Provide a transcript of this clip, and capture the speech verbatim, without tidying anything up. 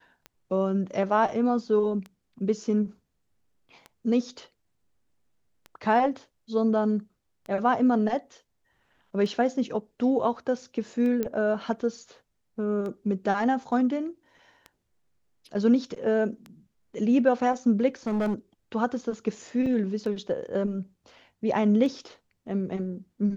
Und er war immer so ein bisschen nicht kalt, sondern er war immer nett. Aber ich weiß nicht, ob du auch das Gefühl äh, hattest äh, mit deiner Freundin. Also nicht äh, Liebe auf ersten Blick, sondern du hattest das Gefühl, wie soll ich da, ähm, wie ein Licht im, im, im